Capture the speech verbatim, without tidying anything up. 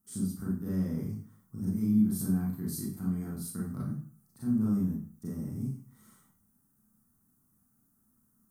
per day with an eighty percent accuracy coming out of Sprinkler, ten billion a day.